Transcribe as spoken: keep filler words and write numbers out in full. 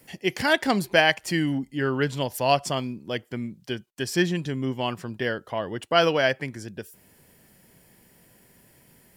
it kind of comes back to your original thoughts on like the the decision to move on from Derek Carr, which by the way, I think is a def-